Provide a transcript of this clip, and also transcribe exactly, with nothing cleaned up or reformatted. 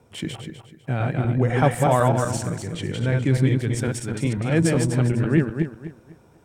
uh, how far is this going to get you? And that gives me a good sense of the team. I had someone come to me